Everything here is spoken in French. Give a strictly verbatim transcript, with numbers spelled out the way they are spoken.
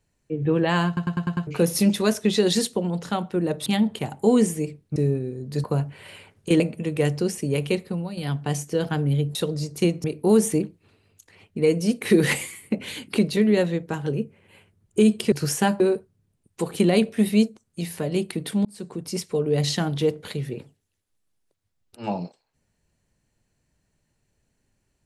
Les dollars, les costumes, tu vois ce que je veux dire, juste pour montrer un peu la chien qui a osé de, de quoi. Et le, le gâteau, c'est il y a quelques mois, il y a un pasteur américain, surdité, mais osé. Il a dit que, que Dieu lui avait parlé et que tout ça, que pour qu'il aille plus vite, il fallait que tout le monde se cotise pour lui acheter un jet privé. Non.